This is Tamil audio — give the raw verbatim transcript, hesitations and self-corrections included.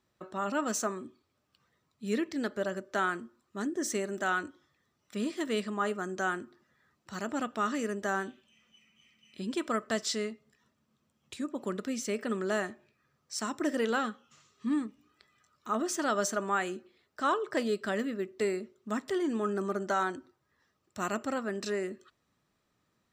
பரவசம். இருட்டின பிறகுத்தான் வந்து சேர்ந்தான். வேக வேகமாய் வந்தான். பரபரப்பாக இருந்தான். எங்கே புறப்பட்டாச்சு? டியூப்பை கொண்டு போய் சேர்க்கணும்ல. சாப்பிடுகிறீங்களா? ம். அவசர அவசரமாய் கால் கையை கழுவி விட்டு வட்டலின் முன் நிமிர்ந்தான். பரபரவென்று